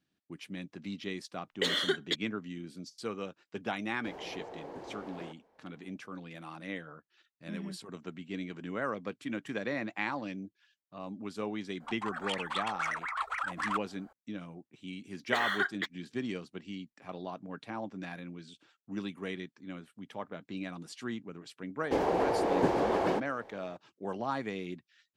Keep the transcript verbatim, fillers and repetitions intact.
which meant the V Js stopped doing some of the big interviews. And so the, the dynamic shifted, certainly kind of internally and on air. And mm-hmm. it was sort of the beginning of a new era. But, you know, to that end, Alan um, was always a bigger, broader guy. And he wasn't, you know, he his job was to introduce videos, but he had a lot more talent than that and was really great at, you know, as we talked about being out on the street, whether it was spring break or wrestling or America or Live Aid.